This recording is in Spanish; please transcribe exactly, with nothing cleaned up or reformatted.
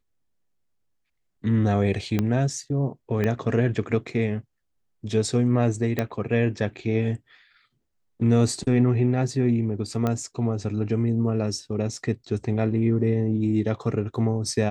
Mm, A ver, gimnasio o ir a correr, yo creo que yo soy más de ir a correr, ya que no estoy en un gimnasio y me gusta más como hacerlo yo mismo a las horas que yo tenga libre y ir a correr como sea